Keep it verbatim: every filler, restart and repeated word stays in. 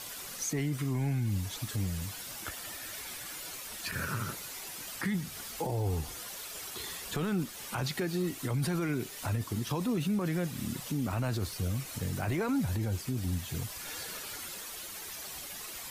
세이브룸 신청해요. 그, 어, 저는 아직까지 염색을 안 했거든요. 저도 흰머리가 좀 많아졌어요. 네, 날이 가면 날이 갈수록 늘죠.